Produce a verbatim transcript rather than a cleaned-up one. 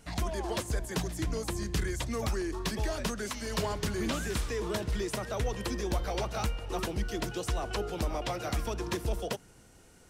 Who the boss setting, but he no see trace, no way. The gang no they stay one place. We know they stay one place. After what we do they waka waka. Now from U K we just slap up on my banga before they, they fall for.